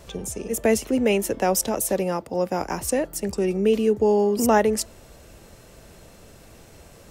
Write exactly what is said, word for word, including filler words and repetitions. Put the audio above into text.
agency. This basically means that they'll start setting up all of our assets, including media walls, lighting